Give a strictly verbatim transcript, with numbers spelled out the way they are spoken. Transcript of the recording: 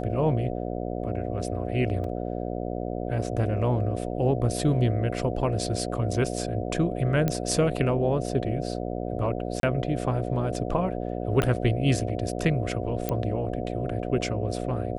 below me, but it was not helium, as that alone of all Barsoomian metropolises consists in two immense circular walled cities, about seventy-five miles apart, and would have been easily distinguishable from the altitude at which I was flying.